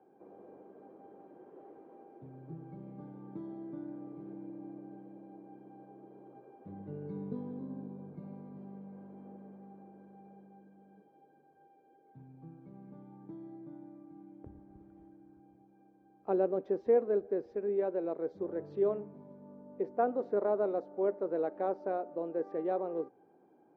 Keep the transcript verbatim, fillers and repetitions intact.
Al anochecer del tercer día de la resurrección, estando cerradas las puertas de la casa donde se hallaban los